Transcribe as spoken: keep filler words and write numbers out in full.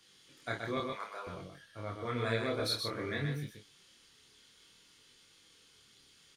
Actua com a taula, evacuant l'aigua de l'escorriment